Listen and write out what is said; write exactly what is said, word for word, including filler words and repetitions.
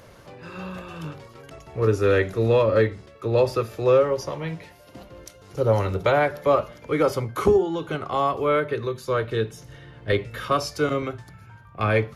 What is it, a, glo a Glossifleur or something? Put that one in the back, but we got some cool looking artwork. It looks like it's a custom I